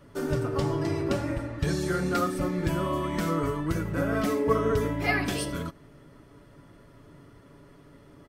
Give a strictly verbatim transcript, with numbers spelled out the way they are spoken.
If you're not familiar with that word, parakeet.